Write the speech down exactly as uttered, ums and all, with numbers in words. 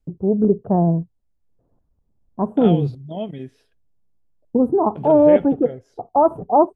pública. Ah, Assim, os nomes os no... das É, porque épocas. os, os